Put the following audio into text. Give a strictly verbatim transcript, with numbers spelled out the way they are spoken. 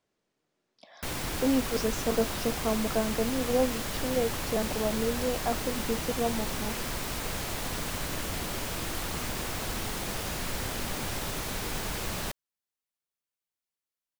Uyivuza asabwa kujya kwa muganga nibura buri cyumweru kugira ngo bamenye aho bigeze bamuvura.